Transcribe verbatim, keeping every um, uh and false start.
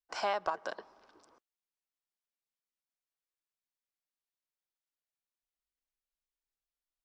pair button.